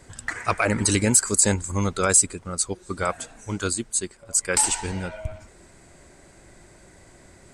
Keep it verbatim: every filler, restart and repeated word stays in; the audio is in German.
Ab einem Intelligenzquotienten von hundertdreißig gilt man als hochbegabt, unter siebzig als geistig behindert.